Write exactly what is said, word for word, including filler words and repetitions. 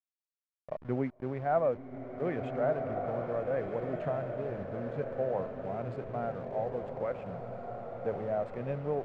Do we do we have a really a strategy to go into our day? What are we trying to do? Who's it for? Why does it matter? All those questions that we ask, and then we'll